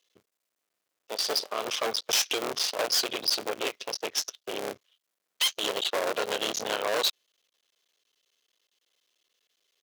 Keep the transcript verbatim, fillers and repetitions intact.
Das ist anfangs bestimmt, als du dir das überlegt hast, extrem schwierig war oder 'ne Riesenheraus